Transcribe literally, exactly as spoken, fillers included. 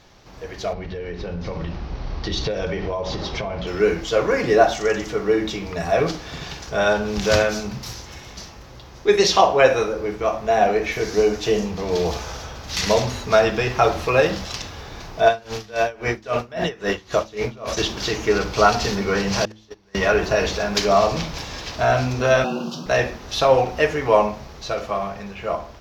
every time we do it, and probably disturb it whilst it's trying to root. So really that's ready for rooting now, and um, with this hot weather that we've got now, it should root in for a month maybe, hopefully. And uh, we've done many of these cuttings off this particular plant in the greenhouse, in the Heritage House down the garden, and um, they've sold every one so far in the shop.